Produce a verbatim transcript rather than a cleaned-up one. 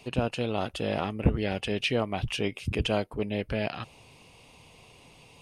Nid adeiladau amrywiadau geometrig gyda gwynebau amrywiadol.